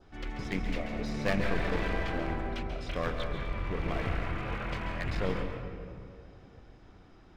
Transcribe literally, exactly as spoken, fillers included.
Seems like the central point uh, starts with, with light. And so